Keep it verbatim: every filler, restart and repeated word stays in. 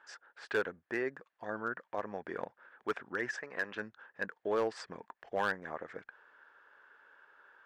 stood a big armored automobile with racing engine and oil smoke pouring out of it.